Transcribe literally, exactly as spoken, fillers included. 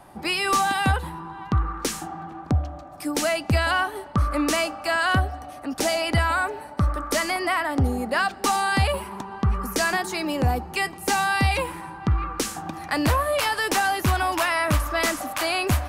Be world could wake up and make up and play dumb, pretending that I need a boy who's gonna treat me like a toy. I know the other girlies wanna wear expensive things,